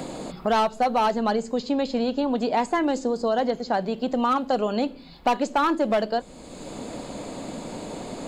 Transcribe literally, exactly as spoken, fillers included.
और आप सब आज हमारी इस खुशी में शरीक हैं। मुझे ऐसा महसूस हो रहा है जैसे शादी की तमाम तर रौनक पाकिस्तान से बढ़कर